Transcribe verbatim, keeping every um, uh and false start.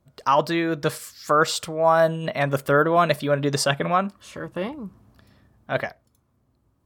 I'll do the first one and the third one if you want to do the second one. Sure thing. Okay.